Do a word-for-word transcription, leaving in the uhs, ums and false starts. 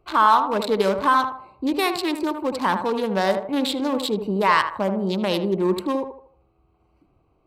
好，我是刘涛，一站式修复产后孕纹，瑞士路试提雅，还你美丽如初。